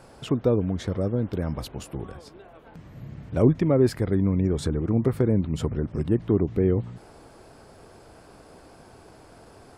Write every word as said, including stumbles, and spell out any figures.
resultado muy cerrado entre ambas posturas. La última vez que Reino Unido celebró un referéndum sobre el proyecto europeo